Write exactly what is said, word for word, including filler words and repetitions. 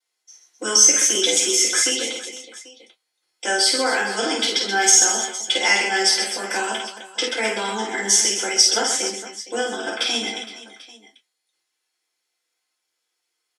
will succeed as he succeeded. Those who are unwilling to deny self, to agonize before God, to pray long and earnestly for his blessing, will not obtain it.